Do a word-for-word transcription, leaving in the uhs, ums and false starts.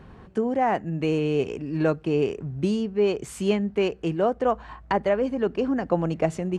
De lo que vive, siente el otro a través de lo que es una comunicación